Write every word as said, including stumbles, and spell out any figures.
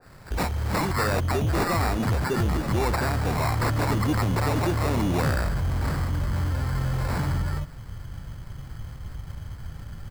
You say I stay designed to fit into your tackle box, so you can take it anywhere.